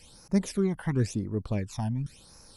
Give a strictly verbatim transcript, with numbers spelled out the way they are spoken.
"Thanks for your courtesy," replied Simon.